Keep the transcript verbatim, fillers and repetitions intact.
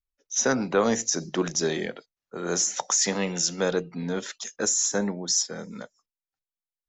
Sanda i tetteddu Lezzayer? D asteqsi i nezmer ad d-nefk ass-a n wussan.